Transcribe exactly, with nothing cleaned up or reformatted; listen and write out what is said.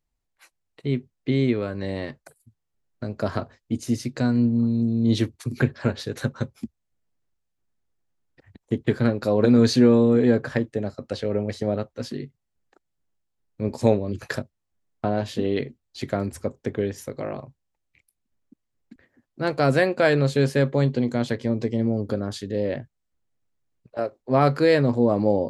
で、B はね、なんか、いちじかんにじゅっぷんくらい話してた。結局なんか俺の後ろ予約入ってなかったし、俺も暇だったし、向こうもなんか話、時間使ってくれてたから。なんか前回の修正ポイントに関しては基本的に文句なしで、ワーク A の方はも